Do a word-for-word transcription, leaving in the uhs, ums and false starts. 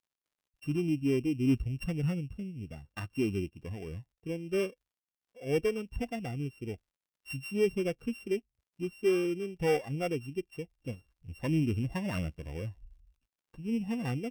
주류미디어도 늘 동참을 하는 편입니다. 아껴져 있기도 하고요. 그런데 얻어는 표가 많을수록 지지의 세가 클수록 뉴스는 더 악랄해지겠죠. 네. 서민들은 화가 많이 났더라고요. 그분이 화가 안 났,